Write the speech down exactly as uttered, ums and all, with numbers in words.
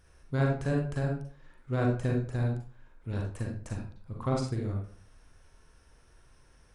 rat-tat-tat, rat-tat-tat, rat-tat-tat, across the yard.